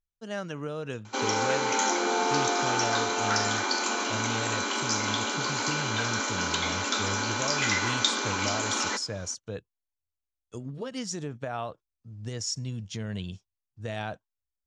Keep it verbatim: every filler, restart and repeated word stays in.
go down the road of the Web three point oh and, and the N F T, and you could be doing anything in life, Bill. You've already reached a lot of success, but what is it about this new journey that